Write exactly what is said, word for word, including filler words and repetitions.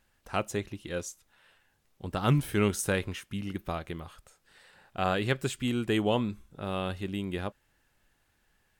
tatsächlich erst unter Anführungszeichen spielbar gemacht. Äh, ich habe das Spiel Day One äh, hier liegen gehabt.